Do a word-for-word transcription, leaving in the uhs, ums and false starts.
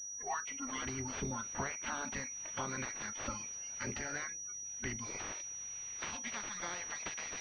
forward to providing you with some more great content on the next episode. Until then, be blessed. I hope you got some value from